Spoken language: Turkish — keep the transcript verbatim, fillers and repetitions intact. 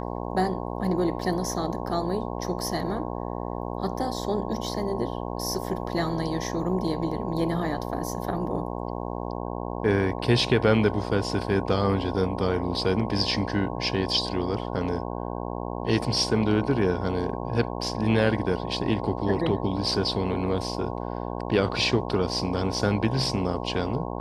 Ben hani böyle plana sadık kalmayı çok sevmem. Hatta son üç senedir sıfır planla yaşıyorum diyebilirim. Yeni hayat felsefem bu. Ee, keşke ben de bu felsefeye daha önceden dahil olsaydım. Bizi çünkü şey yetiştiriyorlar. Hani eğitim sistemi de öyledir ya. Hani hep lineer gider. İşte ilkokul, Tabii. ortaokul, lise, sonra üniversite. Bir akış yoktur aslında. Hani sen bilirsin ne yapacağını.